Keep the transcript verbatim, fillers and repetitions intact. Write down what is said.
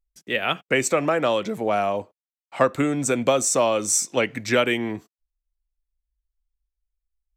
Yeah. Based on my knowledge of WoW, harpoons and buzzsaws, like, jutting